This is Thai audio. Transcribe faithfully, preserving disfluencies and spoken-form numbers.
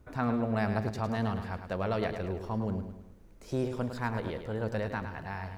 ทางโรงแรมรับผิดชอบแน่นอนครับแต่ว่าเราอยากจะรู้ข้อมูลที่ค่อนข้างละเอียดเพื่อที่เราจะได้ตามหาได้